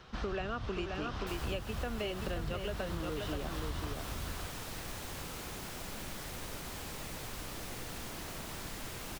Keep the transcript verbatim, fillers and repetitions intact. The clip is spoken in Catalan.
Problema polític. Problema polític. I aquí també entra en joc la tecnologia.